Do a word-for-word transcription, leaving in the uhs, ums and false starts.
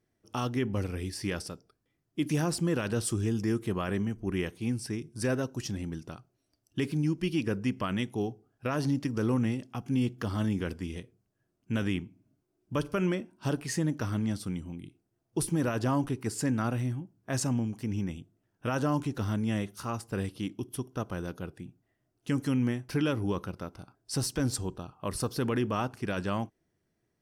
आगे बढ़ रही सियासत। इतिहास में राजा सुहेलदेव के बारे में पूरे यकीन से ज्यादा कुछ नहीं मिलता, लेकिन यूपी की गद्दी पाने को राजनीतिक दलों ने अपनी एक कहानी गढ़ दी है। नदीम। बचपन में हर किसी ने कहानियां सुनी होंगी, उसमें राजाओं के किस्से ना रहे हों ऐसा मुमकिन ही नहीं। राजाओं की कहानियां एक खास तरह की उत्सुकता पैदा करती, क्योंकि उनमें थ्रिलर हुआ करता था, सस्पेंस होता, और सबसे बड़ी बात कि राजाओं